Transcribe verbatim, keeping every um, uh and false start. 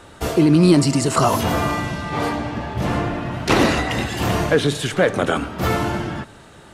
Eliminieren Sie diese Frau. Es ist zu spät, Madame.